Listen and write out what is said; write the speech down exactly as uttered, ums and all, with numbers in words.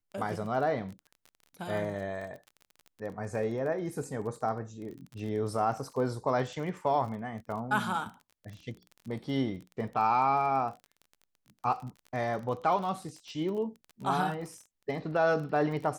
Mas eu não era emo. Ah. É... É, mas aí era isso, assim, eu gostava de, de usar essas coisas. O colégio tinha uniforme, né? Então, Aham. a gente tinha que meio que tentar a, é, botar o nosso estilo, Aham. mas dentro da, da limitação